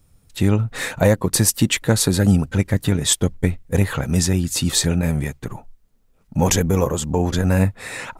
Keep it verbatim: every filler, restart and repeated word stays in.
a jako cestička se za ním klikatily stopy, rychle mizející v silném větru. Moře bylo rozbouřené